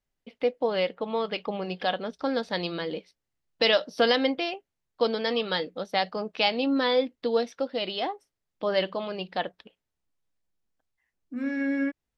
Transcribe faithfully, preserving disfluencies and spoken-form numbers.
este poder como de comunicarnos con los animales, pero solamente con un animal, o sea, ¿con qué animal tú escogerías poder comunicarte?